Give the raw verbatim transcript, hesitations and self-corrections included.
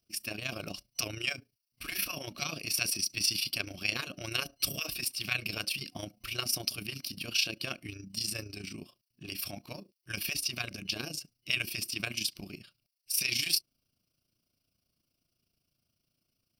extérieur, alors tant mieux. Plus fort encore, et ça c'est spécifique à Montréal, on a trois festivals gratuits en plein centre-ville qui durent chacun une dizaine de jours. Les Franco, le festival de jazz et le festival Juste pour rire. C'est juste